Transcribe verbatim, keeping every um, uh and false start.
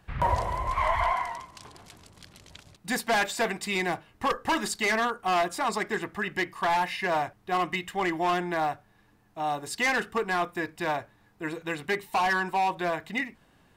Dispatch seventeen, uh, per, per the scanner, uh, it sounds like there's a pretty big crash uh, down on B twenty-one. Uh, uh, the scanner's putting out that uh, there's, there's a big fire involved. Uh, can you